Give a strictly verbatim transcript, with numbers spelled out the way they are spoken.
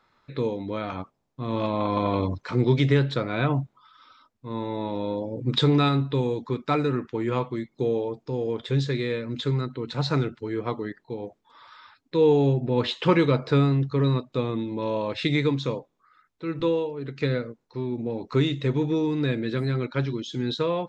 또 뭐야 어 강국이 되었잖아요. 어 엄청난 또 그 달러를 보유하고 있고 또 전 세계에 엄청난 또 자산을 보유하고 있고 또 뭐 희토류 같은 그런 어떤 뭐 희귀금속들도 이렇게 그 뭐 거의 대부분의 매장량을 가지고 있으면서